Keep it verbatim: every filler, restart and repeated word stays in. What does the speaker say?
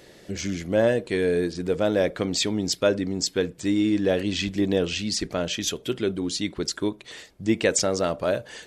un jugement que c'est devant la commission municipale des municipalités, la régie de l'énergie s'est penchée sur tout le dossier Quaticook des quatre cents ampères.